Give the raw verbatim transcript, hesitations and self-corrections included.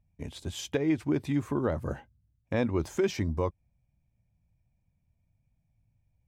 It's that stays with you forever. And with Fishing Book,